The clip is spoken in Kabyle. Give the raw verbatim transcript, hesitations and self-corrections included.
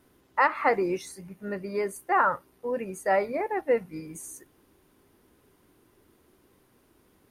Aḥric seg tmedyazt-a ur yesɛi ara bab-is.